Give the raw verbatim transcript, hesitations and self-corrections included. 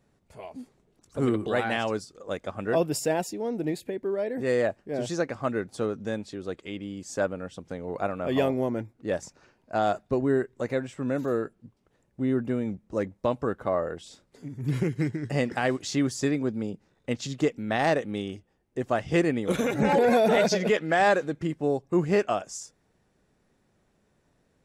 Oh. Who right now is like a hundred. Oh, the sassy one, the newspaper writer. Yeah, yeah, yeah. So she's like a hundred. So then she was like eighty-seven or something, or I don't know. A young woman. Yes, uh, but we're like I just remember we were doing like bumper cars, and I she was sitting with me, and she'd get mad at me if I hit anyone, and she'd get mad at the people who hit us.